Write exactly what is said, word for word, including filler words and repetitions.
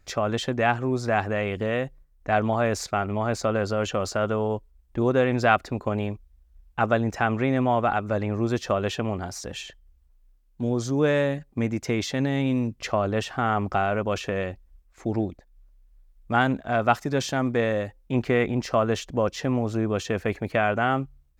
چالش ده روز ده دقیقه در ماه اسفند ماه سال هزار و چهارصد و دو داریم ضبط میکنیم. اولین تمرین ما و اولین روز چالشمون هستش. موضوع مدیتیشن این چالش هم قراره باشه فرود. من وقتی داشتم به اینکه این چالش با چه موضوعی باشه فکر میکردم،